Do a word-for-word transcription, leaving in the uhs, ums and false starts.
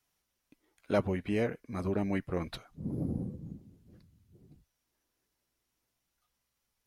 La Bouvier madura muy pronto.